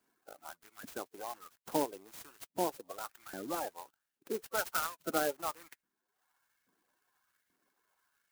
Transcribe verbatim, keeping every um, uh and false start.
though I do myself the honour of calling as soon as possible after my arrival to express the hope that I have not